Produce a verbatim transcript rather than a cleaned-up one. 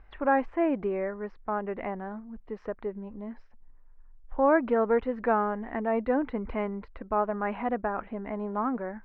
"That's what I say, dear," responded Enna, with deceptive meekness. "Poor Gilbert is gone, and I don't intend to bother my head about him any longer.